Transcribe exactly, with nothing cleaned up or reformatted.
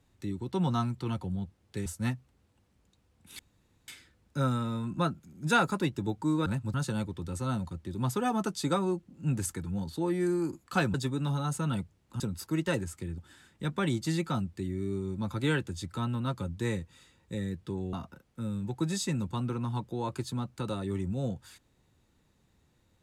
っていうこともなんとなく思ってですね。うーん、まあ、じゃあかといって僕はね、もう話してないことを出さないのかっていうと、まあそれはまた違うんですけども、そういう回も自分の話さない話を作りたいですけれど、やっぱりいちじかんっていう、まあ、限られた時間の中で、えっと、まあうん、僕自身のパンドラの箱を開けちまっただよりも、